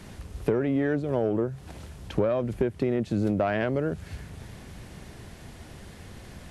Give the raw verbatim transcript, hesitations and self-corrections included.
thirty years and older, twelve to fifteen inches in diameter.